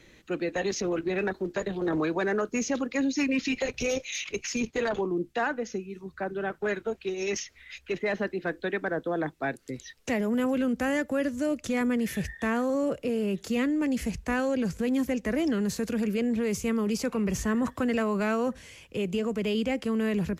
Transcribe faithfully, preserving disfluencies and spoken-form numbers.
propietarios se volvieran a juntar es una muy buena noticia, porque eso significa que existe la voluntad de seguir buscando un acuerdo que es que sea satisfactorio para todas las partes. Claro, una voluntad de acuerdo que ha manifestado, eh, que han manifestado los dueños del terreno. Nosotros el viernes, lo decía Mauricio, conversamos con el abogado eh, Diego Pereira, que es uno de los representantes